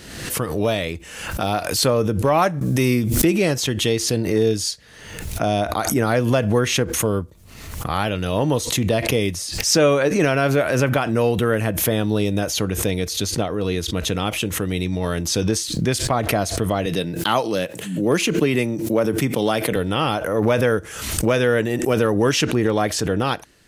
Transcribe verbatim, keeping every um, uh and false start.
different way. Uh, so the broad, the big answer, Jason, is, uh, you know, I led worship for, I don't know, almost two decades. So, you know, and as, as I've gotten older and had family and that sort of thing, it's just not really as much an option for me anymore. And so this this podcast provided an outlet. Worship leading, whether people like it or not, or whether whether an whether a worship leader likes it or not,